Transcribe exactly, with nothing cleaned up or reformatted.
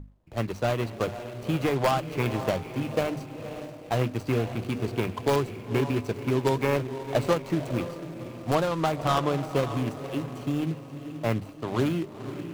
appendicitis, but T J Watt changes that defense. I think the Steelers can keep this game close. Maybe it's a field goal game. I saw two tweets. One of them, Mike Tomlin, said he's eighteen and three